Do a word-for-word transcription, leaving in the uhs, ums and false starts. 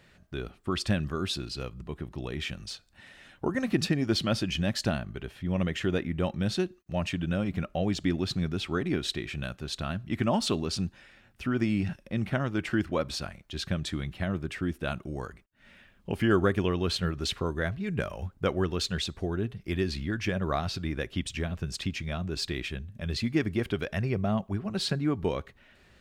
the first ten verses of the book of Galatians. We're going to continue this message next time, but if you want to make sure that you don't miss it, I want you to know you can always be listening to this radio station at this time. You can also listen through the Encounter the Truth website. Just come to encounter the truth dot org. Well, if you're a regular listener to this program, you know that we're listener-supported. It is your generosity that keeps Jonathan's teaching on this station. And as you give a gift of any amount, we want to send you a book